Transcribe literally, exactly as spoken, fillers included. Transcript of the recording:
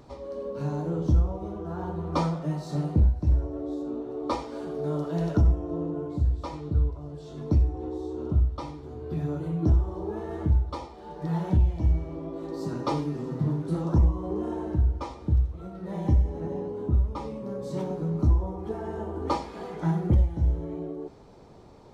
하루 종일 나는 너의 생각하고 있어. 너의 얼굴을 쓸 수도 없이 그렸어. 별이 너의 나의 사기로 붕떠올라 있네. 우리는 작은 공간 안에